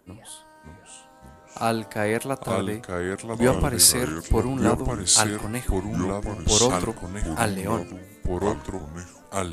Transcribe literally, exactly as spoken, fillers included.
Al caer la tarde, caer la vio aparecer tarde, por un lado aparecer al conejo, por, un lado por otro al león, por otro al